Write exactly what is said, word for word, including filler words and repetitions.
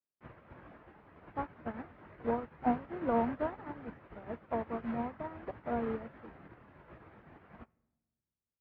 Tucker was only longer and spread over more than the earlier two.